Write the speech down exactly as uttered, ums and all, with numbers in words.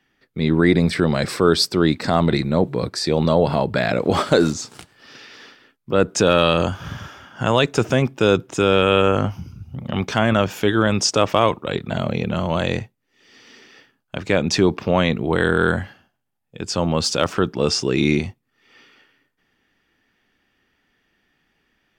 me reading through my first three comedy notebooks, you'll know how bad it was. But uh, I like to think that uh, I'm kind of figuring stuff out right now. You know, I, I've gotten to a point where it's almost effortlessly